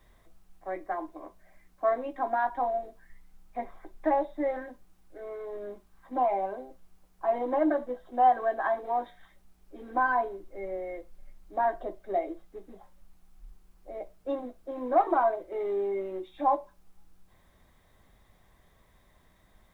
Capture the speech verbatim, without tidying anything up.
For example, for me, tomato has special um, smell. I remember the smell when I was in my uh, marketplace. This is uh, in in normal uh, shop.